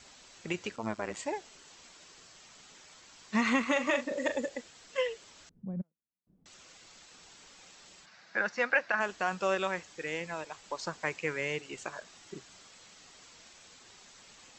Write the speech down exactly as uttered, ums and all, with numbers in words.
Crítico, me parece. Bueno, pero siempre estás al tanto de los estrenos, de las cosas que hay que ver y esas. Sí.